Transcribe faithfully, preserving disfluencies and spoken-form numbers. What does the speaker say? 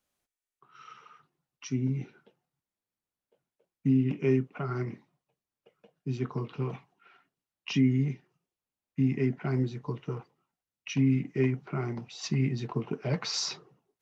G B A prime is equal to G B A prime is equal to G A prime C is equal to X.